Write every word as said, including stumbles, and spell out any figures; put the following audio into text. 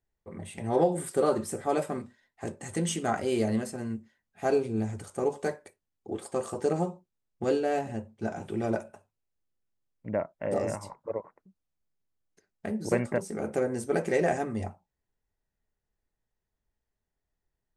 طب ماشي، يعني هو موقف افتراضي بس بحاول افهم هت... هتمشي مع ايه يعني مثلا؟ هل هتختار اختك وتختار خاطرها، ولا هت... لا هتقولها لا؟ لا، ده آه قصدي. هختار اختي. يعني بالظبط، وانت؟ خلاص يبقى انت بالنسبه لك العيله اهم يعني.